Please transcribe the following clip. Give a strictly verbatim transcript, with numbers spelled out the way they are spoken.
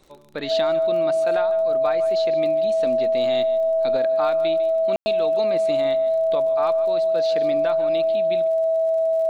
परेशान कुन मसला और बाइस शर्मिंदगी समझते हैं। अगर आप भी उन्हीं लोगों में से हैं तो अब आपको इस पर शर्मिंदा होने की बिल्कुल